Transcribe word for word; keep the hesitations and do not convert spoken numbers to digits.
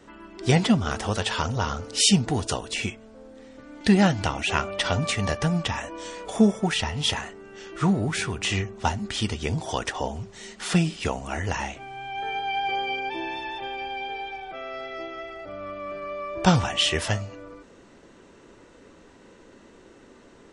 沿着码头的长廊信步走去，对岸岛上成群的灯盏忽忽闪闪，如无数只顽皮的萤火虫飞涌而来。傍晚时分，